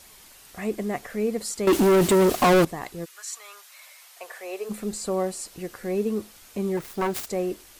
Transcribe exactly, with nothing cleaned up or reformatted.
right? In that creative state, you are doing all of that. You're listening and creating from source. You're creating in your flow state.